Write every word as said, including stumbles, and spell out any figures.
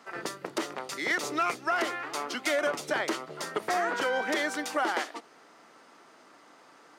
It's not right to get uptight, to fold your hands and cry.